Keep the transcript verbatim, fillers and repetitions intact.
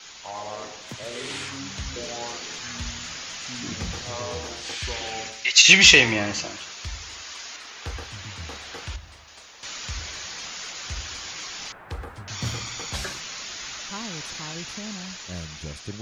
Geçici bir şey mi yani sanki? Hi, it's Kylie Turner and Justin